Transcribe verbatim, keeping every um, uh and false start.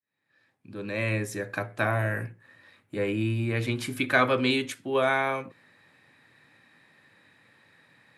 Indonésia, Catar. E aí a gente ficava meio tipo, ah,